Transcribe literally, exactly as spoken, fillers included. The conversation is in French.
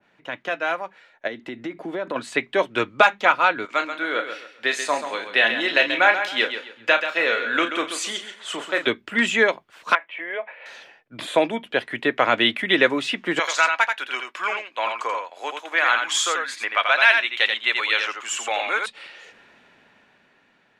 qu'un cadavre a été découvert dans le secteur de Baccarat le vingt-deux décembre dernier. L'animal qui, d'après l'autopsie, souffrait de plusieurs fractures, sans doute percuté par un véhicule. Il avait aussi plusieurs impacts de plomb dans le corps. Retrouver un loup-sol, ce n'est pas banal, les canidés voyagent le plus souvent en meute.